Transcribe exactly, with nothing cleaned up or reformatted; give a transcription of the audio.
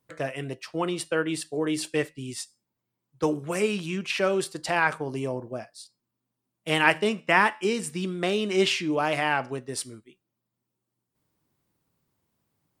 in the twenties, thirties, forties, fifties, the way you chose to tackle the Old West. And I think that is the main issue I have with this movie.